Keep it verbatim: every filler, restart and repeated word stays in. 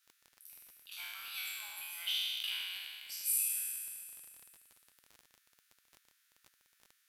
Il a brièvement envisagé une carrière de musicien.